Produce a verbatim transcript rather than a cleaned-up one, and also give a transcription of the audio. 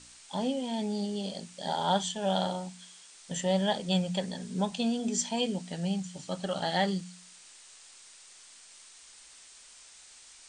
ايوه يعني عشرة وشوية، لا يعني كان ممكن ينجز حاله كمان في فترة اقل.